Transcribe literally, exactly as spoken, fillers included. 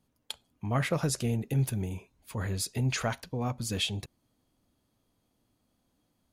Marshall has gained infamy for his intractable opposition to